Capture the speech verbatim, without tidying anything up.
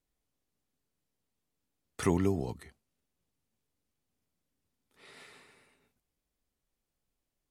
Prolog.